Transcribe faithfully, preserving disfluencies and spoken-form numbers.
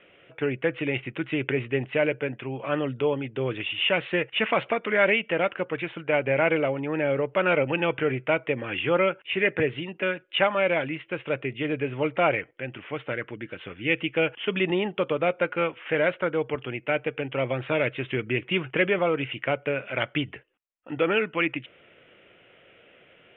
prioritățile instituției prezidențiale pentru anul două mii douăzeci și șase, șefa statului a reiterat că procesul de aderare la Uniunea Europeană rămâne o prioritate majoră și reprezintă cea mai realistă strategie de dezvoltare pentru fosta Republică Sovietică, subliniind totodată că fereastra de oportunitate pentru avansarea acestui obiectiv trebuie valorificată rapid. În domeniul politicii